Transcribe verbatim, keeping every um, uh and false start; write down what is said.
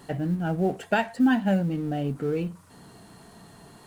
I walked back to my home in Maybury.